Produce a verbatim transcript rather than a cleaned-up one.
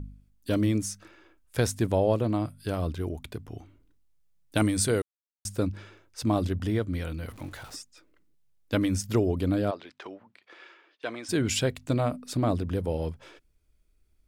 Jag minns festivalerna jag aldrig åkte på. Jag minns ögonkasten som aldrig blev mer än ögonkast. Jag minns drogerna jag aldrig tog. Jag minns ursäkterna som aldrig blev av.